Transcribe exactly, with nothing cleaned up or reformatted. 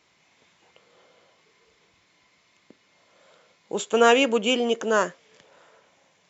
установи будильник на